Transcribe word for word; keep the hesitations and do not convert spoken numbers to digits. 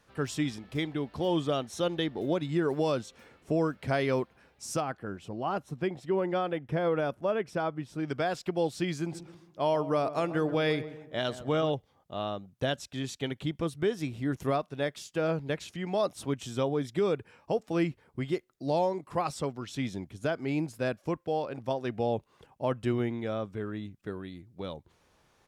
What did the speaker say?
season came to a close on Sunday, but what a year it was for Coyote soccer. So lots of things going on in Coyote athletics. Obviously, the basketball seasons are uh, underway as well. Um, that's just going to keep us busy here throughout the next uh, next few months, which is always good. Hopefully, we get long crossover season because that means that football and volleyball are doing uh, very, very well.